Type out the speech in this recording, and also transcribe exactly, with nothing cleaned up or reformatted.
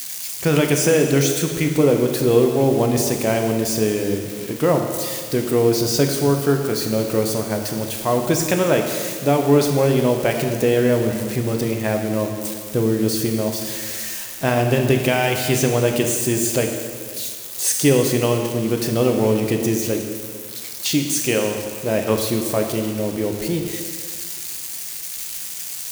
Because like I said, there's two people that go to the other world. One is a guy, one is a, a girl. The girl is a sex worker because, you know, girls don't have too much power. Because it's kind of like, that was more, you know, back in the day area when people didn't have, you know, they were just females. And then the guy, he's the one that gets these like skills, you know, when you go to another world, you get this like cheat skill that helps you fucking, you know, be O P.